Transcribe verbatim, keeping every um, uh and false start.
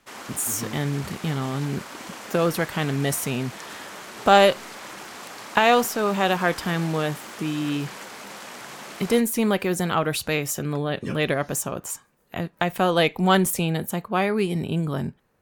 mm-hmm. and, you know, and those were kind of missing. But I also had a hard time with the, it didn't seem like it was in outer space in the la- yep. later episodes. I, I felt like one scene, it's like, why are we in England?